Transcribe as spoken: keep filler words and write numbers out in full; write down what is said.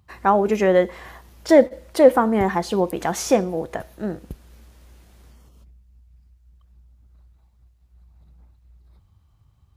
然后我就觉得这这方面还是我比较羡慕的，嗯。